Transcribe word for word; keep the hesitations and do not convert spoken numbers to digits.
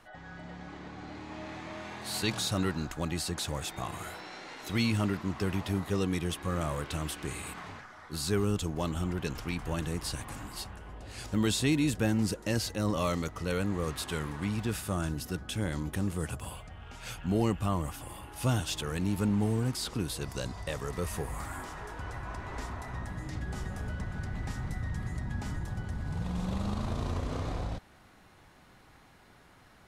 six hundred twenty-six horsepower, three hundred thirty-two kilometers per hour top speed, zero to one hundred in three point eight seconds. The Mercedes-Benz S L R McLaren Roadster redefines the term convertible. More powerful, faster, and even more exclusive than ever before.